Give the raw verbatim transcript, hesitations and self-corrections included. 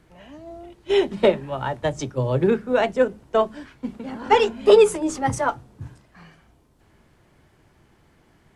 でも私ゴルフはちょっと。やっぱりテニスにしましょう。